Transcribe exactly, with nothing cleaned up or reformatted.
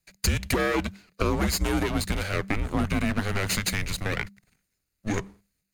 Did God always know that was going to happen, or did Abraham actually change his mind? What?